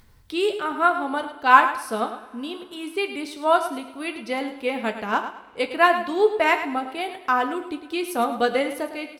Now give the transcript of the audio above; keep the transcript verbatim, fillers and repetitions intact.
की अहाँ हमर कार्टसँ निमइजी डिशवॉश लिक्विड जेल केँ हटा एकरा दू पैक मक्केन आलू टिक्की सँ बदलि सकैत छी ?